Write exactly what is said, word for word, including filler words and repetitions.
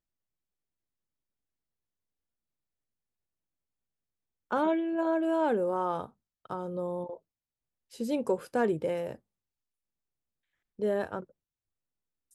アールアールアール は、あの、主人公ふたりで、で、あの、